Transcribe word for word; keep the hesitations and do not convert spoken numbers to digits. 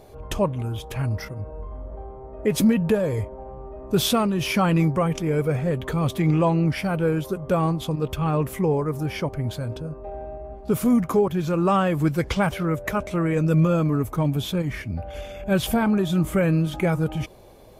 toddler's tantrum. It's midday. The sun is shining brightly overhead, casting long shadows that dance on the tiled floor of the shopping centre. The food court is alive with the clatter of cutlery and the murmur of conversation, as families and friends gather to